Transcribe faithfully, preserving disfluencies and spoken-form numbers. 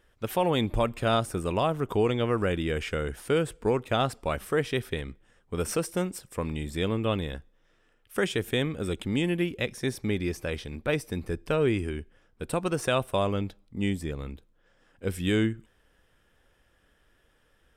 The following podcast is a live recording of a radio show first broadcast by Fresh F M with assistance from New Zealand On Air. Fresh F M is a community access media station based in Te Tauihu, the top of the South Island, New Zealand. If you